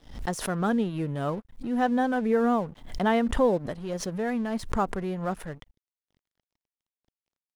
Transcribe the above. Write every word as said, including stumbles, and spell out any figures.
As for money, you know, you have none of your own, and I am told that he has a very nice property in Rufford."